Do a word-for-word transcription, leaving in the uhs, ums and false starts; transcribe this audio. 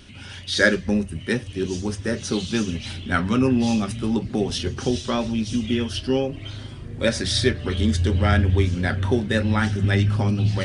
Shattered bones to death dealer, what's that to villain? Now run along, I'm still a boss. Your profile reads you be strong? Well, that's a shipwreck. You used to ride away when I pulled that line, cause now you calling them right.